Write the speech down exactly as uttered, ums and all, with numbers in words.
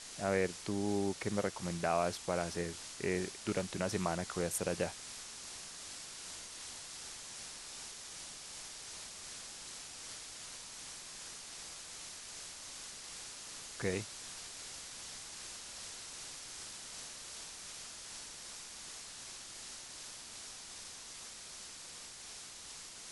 A ver, ¿tú qué me recomendabas para hacer eh, durante una semana que voy a estar allá? Ok.